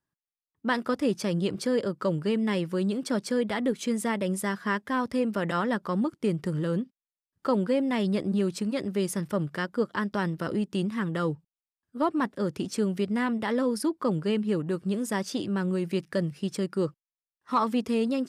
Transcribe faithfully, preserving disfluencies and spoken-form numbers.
Bạn có thể trải nghiệm chơi ở cổng game này với những trò chơi đã được chuyên gia đánh giá khá cao, thêm vào đó là có mức tiền thưởng lớn. Cổng game này nhận nhiều chứng nhận về sản phẩm cá cược an toàn và uy tín hàng đầu. Góp mặt ở thị trường Việt Nam đã lâu giúp cổng game hiểu được những giá trị mà người Việt cần khi chơi cược. Họ vì thế nhanh